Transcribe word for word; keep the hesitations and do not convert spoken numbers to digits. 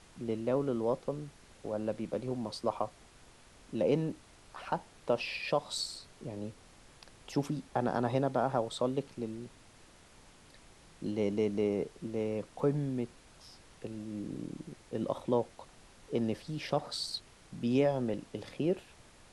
لله وللوطن، ولا بيبقى ليهم مصلحة؟ لأن حتى الشخص يعني، تشوفي أنا أنا هنا بقى هوصلك لل ل... ل... ل... لقمة ال... الأخلاق. إن في شخص بيعمل الخير